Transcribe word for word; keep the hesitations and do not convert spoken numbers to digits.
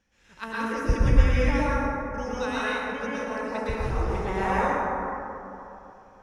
อ่านหนังสือพิมพ์วันนี้รู้ไหมเรื่องอะไรเป็นข่าวไปแล้ว